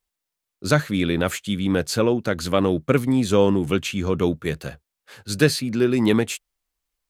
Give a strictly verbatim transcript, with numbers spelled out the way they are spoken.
Za chvíli navštívíme celou takzvanou první zónu vlčího doupěte. Zde sídlili němečtí